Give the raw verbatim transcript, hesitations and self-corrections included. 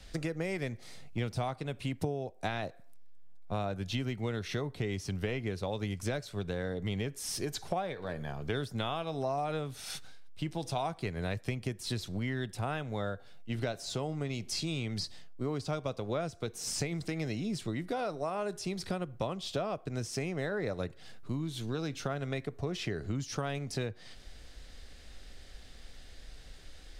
get made. And, you know, talking to people at uh, the G League Winter Showcase in Vegas, all the execs were there. I mean, it's it's quiet right now. There's not a lot of people talking, and I think it's just weird time where you've got so many teams. We always talk about the West, but same thing in the East, where you've got a lot of teams kind of bunched up in the same area. Like, who's really trying to make a push here? Who's trying to